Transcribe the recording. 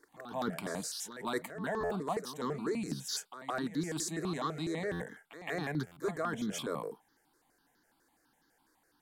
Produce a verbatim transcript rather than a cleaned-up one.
podcasts like Marilyn Lightstone Reads, Idea City on the Air, and The Garden Show.